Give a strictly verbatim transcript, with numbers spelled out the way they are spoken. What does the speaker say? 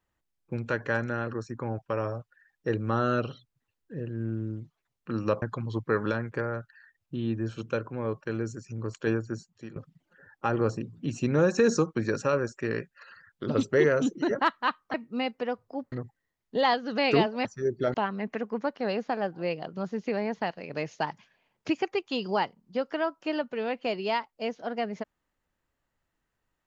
Punta Cana, algo así como para el mar, el, pues, la playa como súper blanca y disfrutar como de hoteles de cinco estrellas de ese estilo, algo así. Y si no es eso, pues ya sabes que Las Vegas y ya, Me preocupa ¿no? Las Tú, Vegas, me así de plan. preocupa, me preocupa que vayas a Las Vegas, no sé si vayas a regresar. Fíjate que igual, yo creo que lo primero que haría es organizar